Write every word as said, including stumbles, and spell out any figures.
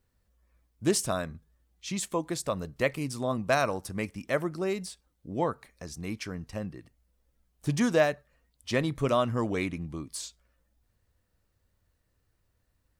This time, she's focused on the decades-long battle to make the Everglades work as nature intended. To do that, Jenny put on her wading boots.